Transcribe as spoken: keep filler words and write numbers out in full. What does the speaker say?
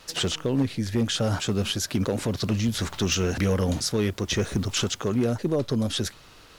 z przedszkolnych i zwiększa przede wszystkim komfort rodziców, którzy biorą swoje pociechy do przedszkolia. Chyba o to nam wszystkim